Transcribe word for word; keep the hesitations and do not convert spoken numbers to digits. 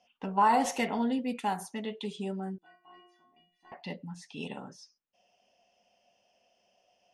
The virus can only be transmitted to humans by bites from infected mosquitoes.